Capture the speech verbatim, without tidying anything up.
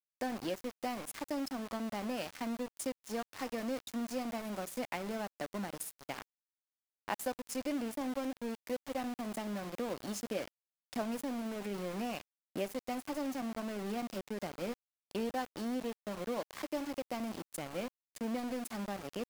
어떤 예술단 사전점검단의 한국 측 지역 파견을 중지한다는 것을 알려왔다고 말했습니다. 앞서 북측은 리성권 부위급 회담단장 명의로 이십 일 경의선 육로를 이용해 예술단 사전점검을 위한 대표단을 일 박 이 일 일정으로 파견하겠다는 입장을 조명근 장관에게